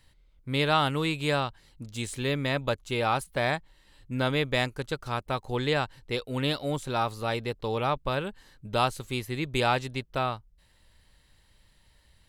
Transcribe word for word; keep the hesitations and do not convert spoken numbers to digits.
में र्‌हान होई गेआ जिसलै में बच्चे आस्तै नमें बैंक च खाता खोह्ल्लेआ ते उ'नें हौसला अफजाई दे तौरा पर दस फीसदी ब्याज दित्ता।